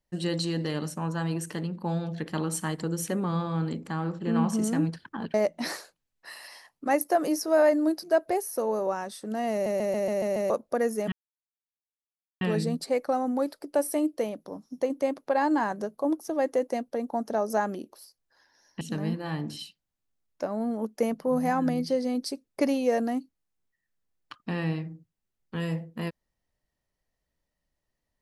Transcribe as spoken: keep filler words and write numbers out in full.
no dia a dia dela, são os amigos que ela encontra, que ela sai toda semana e tal. Eu falei, nossa, isso é Uhum. muito raro. É, mas tam- isso é muito da pessoa, eu acho, né? É, por exemplo, a É, gente reclama muito que tá sem tempo, não tem tempo para nada. Como que você vai ter tempo para encontrar os amigos, essa é né? verdade. Então, o tempo realmente Verdade. a gente cria, né? É, é, é